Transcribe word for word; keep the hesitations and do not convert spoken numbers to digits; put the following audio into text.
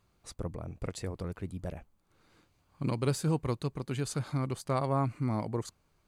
z problém? Proč si ho tolik lidí bere? No, bere si ho proto, protože se dostává obrovský